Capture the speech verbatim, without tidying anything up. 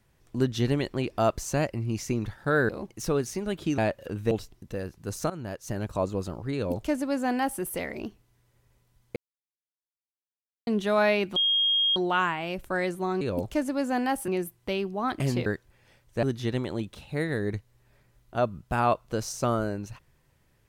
legitimately upset and he seemed hurt. So it seemed like he that the, the the son that Santa Claus wasn't real because it was unnecessary. Enjoy the lie for as long because it was unnecessary as they want and to. That legitimately cared about the sons.